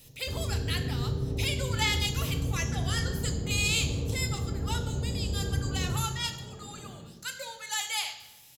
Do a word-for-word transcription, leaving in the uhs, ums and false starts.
พี่พูดแบบนั้นเหรอพี่ดูแลไงก็เห็นขวัญแบบว่ารู้สึกดีแค่บอกคนอื่นว่ามึงไม่มีเงินมาดูแลพ่อแม่กูดูอยู่ก็ดูไปเลยเด็